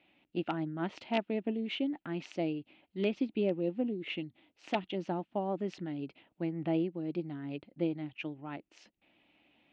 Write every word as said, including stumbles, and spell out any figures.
If I must have revolution, I say, let it be a revolution such as our fathers made when they were denied their natural rights.